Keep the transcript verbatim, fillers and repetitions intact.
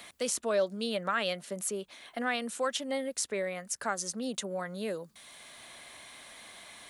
They spoiled me in my infancy, and my unfortunate experience causes me to warn you.